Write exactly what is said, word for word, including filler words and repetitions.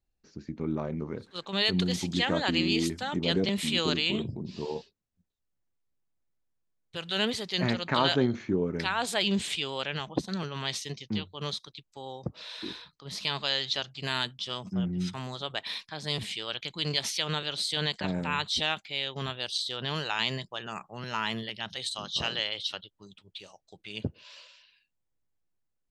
questo sito online dove Scusa, come hai detto che vengono si chiama la pubblicati rivista? i vari Piante in articoli, poi Fiori? appunto Perdonami se ti ho è interrotto la Casa in Fiore. Casa in Fiore, no, questa non l'ho mai sentita. Io Mm, conosco tipo, sì. come si chiama quella del giardinaggio, quella più Mm, famosa, vabbè, Casa in Fiore, che quindi ha sia una versione eh, cartacea che una versione online, e quella online legata ai social, esatto. è ciò di cui tu ti occupi.